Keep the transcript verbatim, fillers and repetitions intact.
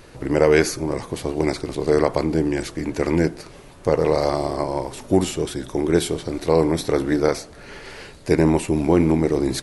Primera vez, una de las cosas buenas que nos trae la pandemia es que Internet para los cursos y congresos ha entrado en nuestras vidas. Tenemos un buen número de inscritos.